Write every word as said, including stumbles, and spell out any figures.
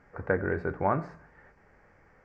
categories at once.